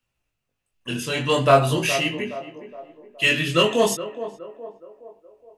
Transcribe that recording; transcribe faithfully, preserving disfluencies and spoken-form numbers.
Eles são implantados um chip que eles não conseguem